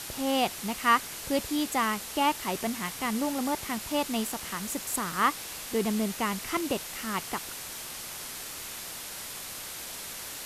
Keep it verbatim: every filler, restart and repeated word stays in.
เพศนะคะเพื่อที่จะแก้ไขปัญหาการล่วงละเมิดทางเพศในสถานศึกษาโดยดำเนินการขั้นเด็ดขาดกับ